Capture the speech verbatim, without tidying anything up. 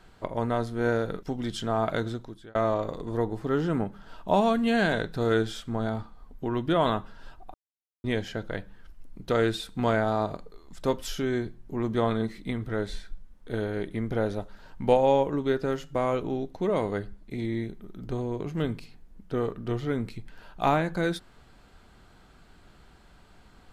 o nazwie Publiczna egzekucja wrogów reżimu. O nie, to jest moja ulubiona. Nie, czekaj. To jest moja w top trzy ulubionych imprez yy, impreza, bo lubię też bal u Kurowej i do Żmynki, do, do Żrynki. A jaka jest